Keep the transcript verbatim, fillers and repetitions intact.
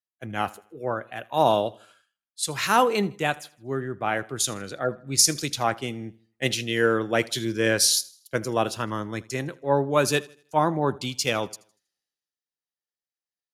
enough or at all. So how in depth were your buyer personas? Are we simply talking engineer, like to do this, spends a lot of time on LinkedIn, or was it far more detailed?